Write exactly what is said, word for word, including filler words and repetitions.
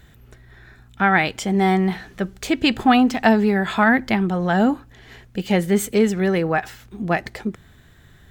All right, and then the tippy point of your heart down below, because this is really what what